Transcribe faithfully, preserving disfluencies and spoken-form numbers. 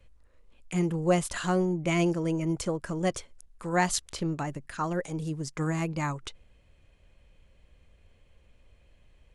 and West hung dangling until Colette grasped him by the collar and he was dragged out.